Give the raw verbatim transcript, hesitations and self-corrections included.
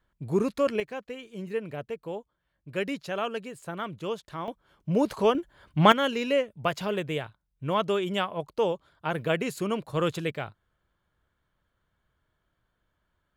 ᱜᱩᱨᱩᱛᱚᱨ ᱞᱮᱠᱟᱛᱮ, ᱤᱧᱨᱮᱱ ᱜᱟᱛᱮ ᱠᱚ ᱜᱟᱹᱰᱤ ᱪᱟᱞᱟᱣ ᱞᱟᱹᱜᱤᱫ ᱥᱟᱱᱟᱢ ᱡᱚᱥ ᱴᱷᱟᱶ ᱢᱩᱫᱽ ᱠᱷᱚᱱ ᱢᱟᱱᱟᱞᱤᱞᱮ ᱵᱟᱪᱷᱟᱣ ᱞᱮᱫᱮᱭᱟ ᱾ ᱱᱚᱶᱟ ᱫᱚ ᱤᱧᱟᱹᱜ ᱚᱠᱛᱚ ᱟᱨ ᱜᱟᱹᱰᱤ ᱥᱩᱱᱩᱢ ᱠᱷᱚᱨᱚᱪ ᱞᱮᱠᱟ ᱾